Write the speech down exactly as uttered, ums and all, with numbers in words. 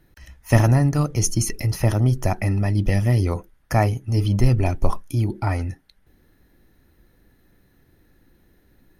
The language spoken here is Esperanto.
Fernando estis enfermita en malliberejo kaj nevidebla por iu ajn.